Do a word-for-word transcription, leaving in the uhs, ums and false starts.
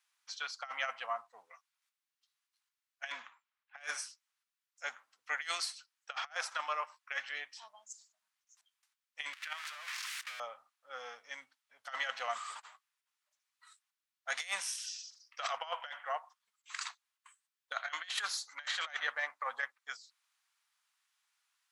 Ministers Kamyab Jawan program, and has uh, produced the highest number of graduates in terms of uh, uh, in Kamyab Jawan program. Against the above backdrop, the ambitious National Idea Bank project is